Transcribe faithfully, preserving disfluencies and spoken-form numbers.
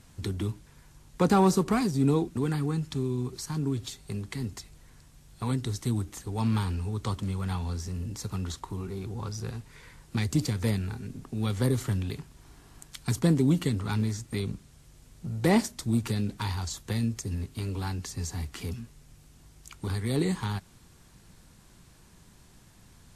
to do. But I was surprised, you know, when I went to Sandwich in Kent. I went to stay with one man who taught me when I was in secondary school. He was uh, my teacher then, and we were very friendly. I spent the weekend, and it's the best weekend I have spent in England since I came. We really had